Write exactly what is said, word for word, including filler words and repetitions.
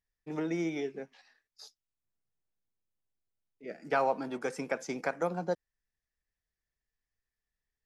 beli gitu. Ya, jawabnya juga singkat-singkat doang kan tadi.